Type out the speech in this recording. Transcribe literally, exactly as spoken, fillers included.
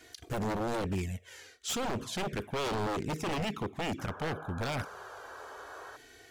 per dormire bene, sono sempre quelle, e te le dico qui tra poco, grazie.